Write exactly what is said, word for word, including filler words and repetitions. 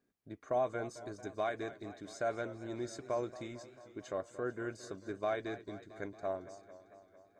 The province is divided into seven municipalities which are further subdivided into cantons.